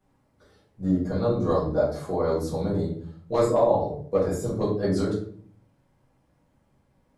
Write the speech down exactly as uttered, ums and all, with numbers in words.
The conundrum that foiled so many was all but a simple exercise.